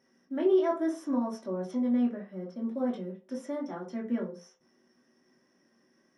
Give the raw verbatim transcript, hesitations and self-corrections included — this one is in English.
Many of the small stores in the neighborhood employed her to send out their bills.